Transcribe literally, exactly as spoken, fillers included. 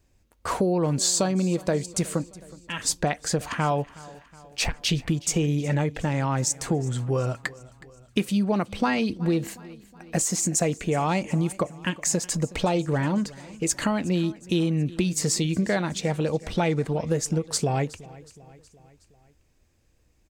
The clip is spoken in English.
call on so many of those different aspects of how ChatGPT and OpenAI's tools work. If you want to play with Assistance A P I and you've got access to the playground, it's currently in beta, so you can go and actually have a little play with what this looks like.